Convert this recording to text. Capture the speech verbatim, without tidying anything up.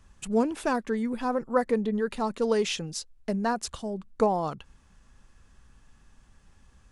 one factor you haven't reckoned in your calculations, and that's called God.